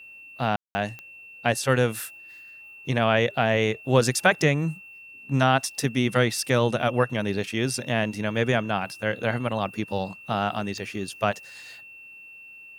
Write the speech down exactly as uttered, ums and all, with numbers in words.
uh, I sort of, you know, I, I was expecting not to be very skilled at working on these issues. And, you know, maybe I'm not. There there haven't been a lot of people uh, on these issues. But